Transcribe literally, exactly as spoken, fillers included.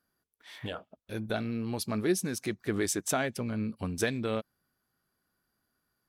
Ja. Dann muss man wissen, es gibt gewisse Zeitungen und Sender,